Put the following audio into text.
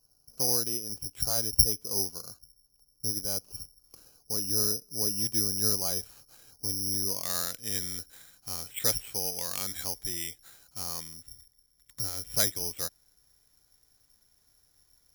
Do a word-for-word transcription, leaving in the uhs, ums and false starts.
authority and to try to take over. Maybe that's what you're what you do in your life when you are in uh, stressful or unhealthy um, uh, cycles or